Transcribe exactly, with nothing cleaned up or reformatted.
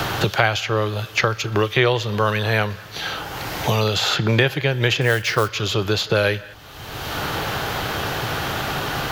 the pastor of the church at Brook Hills in Birmingham, one of the significant missionary churches of this day.